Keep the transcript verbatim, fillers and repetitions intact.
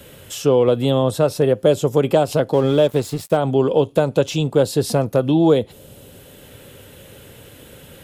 La Dinamo Sassari ha perso fuori casa con l'Efes Istanbul ottantacinque a sessantadue.